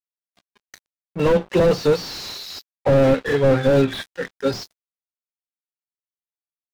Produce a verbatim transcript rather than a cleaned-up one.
No classes are ever held at this